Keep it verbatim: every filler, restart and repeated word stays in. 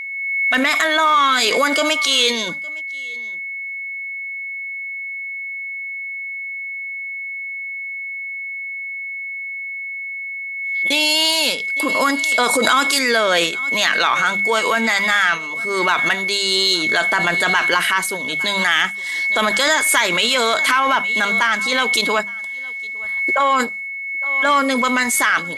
มันไม่อร่อยอ้วนก็ไม่กินนี่คุณอ้วนเออคุณอ้อกินเลยเนี่ยหล่อฮังกล้วยอ้วนแนะนำคือแบบมันดีแล้วแต่มันจะแบบราคาสูงนิดนึงนะแต่มันก็จะใส่ไม่เยอะเท่าแบบน้ำตาลที่เรากินทุกวันโลโลหนึ่งประมาณสามถึง